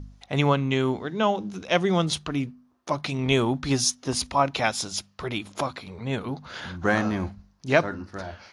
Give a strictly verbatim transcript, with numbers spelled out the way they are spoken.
anyone new, or no, everyone's pretty fucking new, because this podcast is pretty fucking new. Brand uh, new. Yep. Starting fresh.